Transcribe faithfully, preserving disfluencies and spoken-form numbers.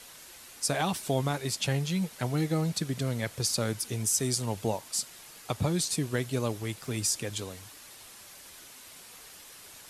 So our format is changing, and we're going to be doing episodes in seasonal blocks, opposed to regular weekly scheduling.